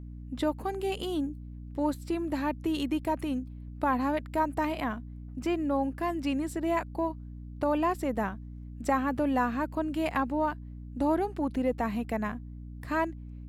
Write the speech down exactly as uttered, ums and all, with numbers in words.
ᱡᱚᱠᱷᱚᱱ ᱜᱮ ᱤᱧ ᱯᱚᱥᱪᱤᱢ ᱫᱷᱟᱹᱨᱛᱤ ᱤᱫᱤ ᱠᱟᱛᱮᱧ ᱯᱟᱲᱦᱟᱣᱮᱫ ᱠᱟᱱ ᱛᱟᱦᱮᱸᱜᱼᱟ ᱡᱮ ᱱᱚᱝᱠᱟᱱ ᱡᱤᱱᱤᱥ ᱨᱮᱭᱟᱜ ᱠᱚ ᱛᱚᱞᱟᱥ ᱮᱫᱟ ᱡᱟᱦᱟᱸ ᱫᱚ ᱞᱟᱦᱟ ᱠᱷᱚᱱ ᱜᱮ ᱟᱵᱚᱣᱟᱜ ᱫᱷᱚᱨᱚᱢ ᱯᱩᱛᱷᱤ ᱨᱮ ᱛᱟᱦᱮᱸ ᱠᱟᱱᱟ, ᱠᱷᱟᱱ